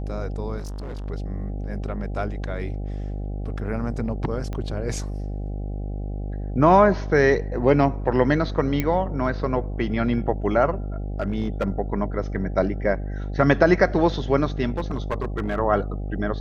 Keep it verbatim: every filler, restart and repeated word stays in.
de todo esto, después entra Metallica ahí, porque realmente no puedo escuchar eso. No, este, bueno, por lo menos conmigo no es una opinión impopular. A mí tampoco no creas que Metallica, o sea, Metallica tuvo sus buenos tiempos en los cuatro primero, primeros